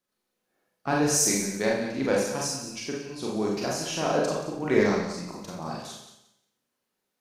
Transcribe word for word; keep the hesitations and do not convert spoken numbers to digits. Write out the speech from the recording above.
Alle Szenen werden mit jeweils passenden Stücken sowohl klassischer als auch populärer Musik untermalt.